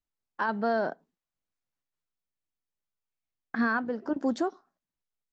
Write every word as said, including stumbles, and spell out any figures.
अब हाँ बिल्कुल पूछो।